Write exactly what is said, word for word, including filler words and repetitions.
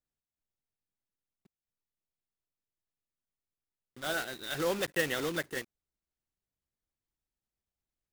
لا لا، هقولهم لك تاني هقولهم لك تاني